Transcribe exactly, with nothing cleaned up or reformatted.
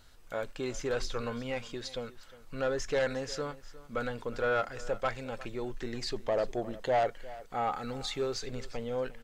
uh, quiere decir Astronomía Houston. Una vez que hagan eso, van a encontrar a esta página que yo utilizo para publicar uh, anuncios en español